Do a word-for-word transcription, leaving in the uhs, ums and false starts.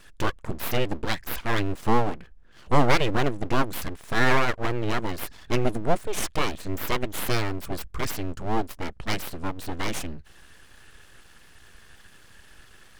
Dot could see the blacks hurrying forward. Already one of the dogs had far outrun the others, and with wolfish gait and savage sounds was pressing towards their place of observation.